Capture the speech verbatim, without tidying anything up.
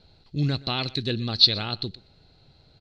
Una parte del macerato